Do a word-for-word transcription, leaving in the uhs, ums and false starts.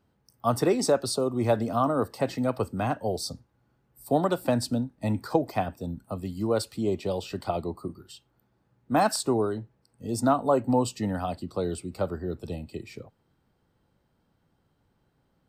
On today's episode, we had the honor of catching up with Matt Olson, former defenseman and co-captain of the U S P H L Chicago Cougars. Matt's story is not like most junior hockey players we cover here at the Dan K Show.